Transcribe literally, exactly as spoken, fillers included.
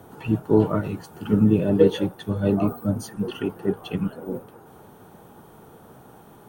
People are extremely allergic to highly concentrated gin cold.